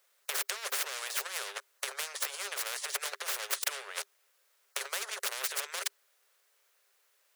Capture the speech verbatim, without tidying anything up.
If dark flow is real, it means the universe is not the whole story. It may be part of a much